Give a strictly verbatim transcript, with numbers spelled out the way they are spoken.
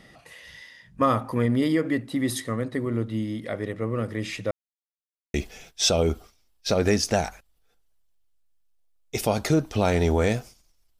Ma come miei obiettivi è sicuramente quello di avere proprio una crescita. So, so there's that. If I could play anywhere,